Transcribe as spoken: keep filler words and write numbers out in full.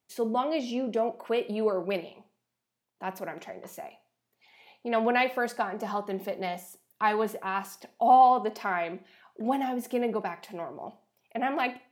So long as you don't quit, you are winning. That's what I'm trying to say. You know, when I first got into health and fitness, I was asked all the time when I was going to go back to normal. And I'm like,